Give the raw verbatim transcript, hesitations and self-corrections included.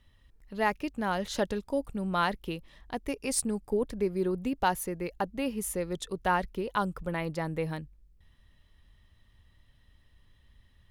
Racket ਨਾਲ shuttlecock ਨੂੰ ਮਾਰ ਕੇ ਅਤੇ ਇਸ ਨੂੰ ਕੋਰਟ ਦੇ ਵਿਰੋਧੀ ਪਾਸੇ ਦੇ ਅੱਧੇ ਹਿੱਸੇ ਵਿੱਚ ਉਤਾਰ ਕੇ ਅੰਕ ਬਣਾਏ ਜਾਂਦੇ ਹਨ।